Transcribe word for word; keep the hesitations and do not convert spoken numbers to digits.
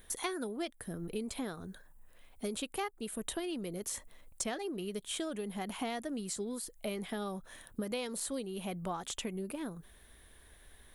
Anna Whitcomb in town, and she kept me for twenty minutes, telling me the children had had the measles and how Madame Sweeney had botched her new gown.